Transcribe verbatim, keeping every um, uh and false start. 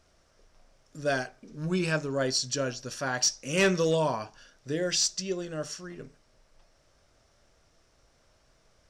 that we have the rights to judge the facts and the law. They are stealing our freedom.